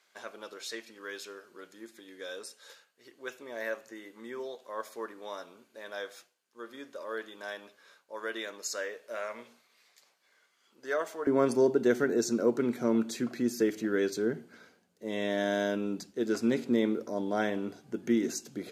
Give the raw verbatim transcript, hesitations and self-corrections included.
I have another safety razor review for you guys. With me I have the Mule R forty-one, and I've reviewed the R eighty-nine already on the site. Um, the R forty-one is a little bit different. It's an open comb two-piece safety razor, and it is nicknamed online the Beast because